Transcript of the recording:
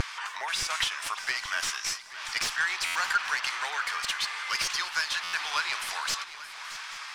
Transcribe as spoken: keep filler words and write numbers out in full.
More suction for big messes. Experience record-breaking roller coasters like Steel Vengeance and Millennium Force.